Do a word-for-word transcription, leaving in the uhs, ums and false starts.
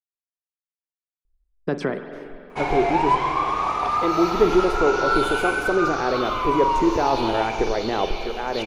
That's right. Okay, interesting. And well, you've been doing this for, okay, so some, something's not adding up, because you have two thousand that are active right now, but you're adding